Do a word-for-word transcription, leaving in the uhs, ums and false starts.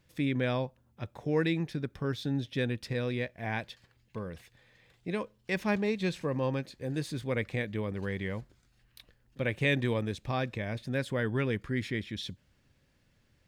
female according to the person's genitalia at birth. You know, if I may just for a moment, and this is what I can't do on the radio, but I can do on this podcast, and that's why I really appreciate you